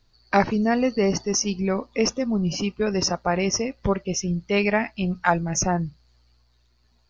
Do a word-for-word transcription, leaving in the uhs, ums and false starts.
A finales de este siglo este municipio desaparece porque se integra en Almazán.